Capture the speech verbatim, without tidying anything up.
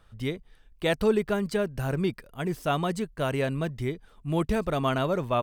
ध्ये कॅथोलिकांच्या धार्मिक आणि सामाजिक कार्यांमध्ये मोठ्या प्रमाणावर वापर